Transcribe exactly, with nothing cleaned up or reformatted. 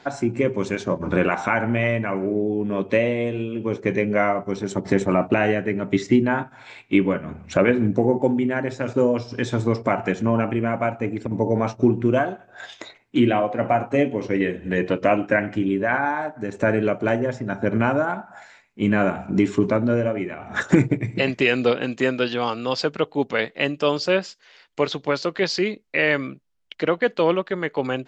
Así que, pues eso, relajarme en algún hotel, pues que tenga, pues eso, acceso a la playa, tenga piscina y bueno, ¿sabes? Un poco combinar esas dos, esas dos partes, ¿no? Una primera parte quizá un poco más cultural y la otra parte, pues oye, de total tranquilidad, de estar en la playa sin hacer nada y nada, disfrutando de la vida. Entiendo, entiendo, Joan, no se preocupe. Entonces, por supuesto que sí. Em, creo que todo lo que me comentas